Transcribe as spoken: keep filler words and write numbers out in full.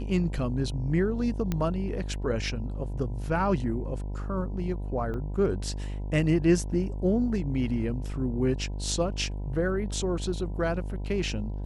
income is merely the money expression of the value of currently acquired goods, and it is the only medium through which such varied sources of gratification